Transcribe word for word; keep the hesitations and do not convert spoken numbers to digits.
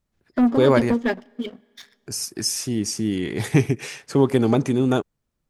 Un puede variar. poquitito flaquillo. S- Sí, sí, es como que no mantiene una.